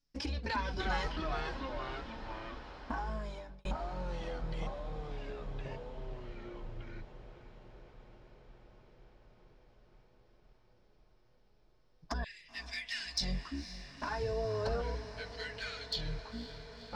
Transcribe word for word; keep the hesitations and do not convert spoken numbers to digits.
equilibrado, né? Ai, amigo. Ai, amigo. É verdade. Ai, eu, eu... É verdade.